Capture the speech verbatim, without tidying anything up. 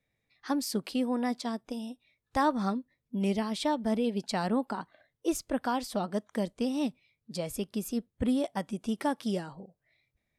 हम सुखी होना चाहते हैं, तब हम निराशा भरे विचारों का इस प्रकार स्वागत करते हैं जैसे किसी प्रिय अतिथि का किया हो।